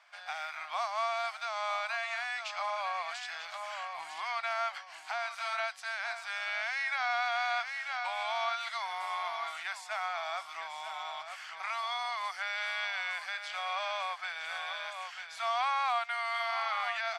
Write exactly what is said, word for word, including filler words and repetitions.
ارباب داره یک عاشق، اونم حضرت زینب، الگوی صبر و روح حجاب، زانوی